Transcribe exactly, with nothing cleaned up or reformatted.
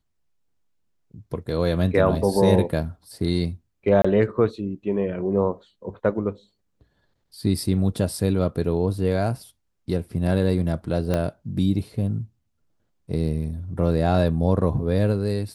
porque obviamente Queda no un es poco, cerca, sí, queda lejos y tiene algunos obstáculos. sí, sí, mucha selva, pero vos llegás y al final hay una playa virgen, eh, rodeada de morros verdes